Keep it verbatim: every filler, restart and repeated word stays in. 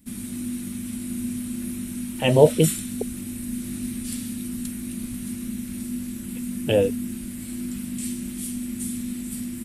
hai mươi mốt chứ. Ừ.